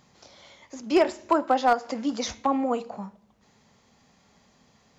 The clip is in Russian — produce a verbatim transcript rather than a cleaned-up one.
сбер спой пожалуйста видишь в помойку